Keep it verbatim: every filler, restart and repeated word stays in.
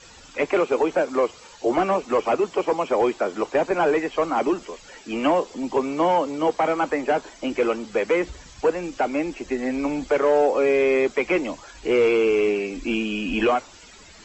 Es que los egoístas, los humanos, los adultos somos egoístas. Los que hacen las leyes son adultos y no, no, no paran a pensar en que los bebés pueden también, si tienen un perro eh, pequeño eh, y, y lo hacen